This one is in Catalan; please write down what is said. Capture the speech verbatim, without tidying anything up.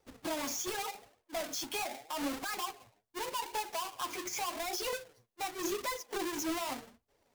relació del xiquet amb el pare no pertoca a fixar règim de visites provisional.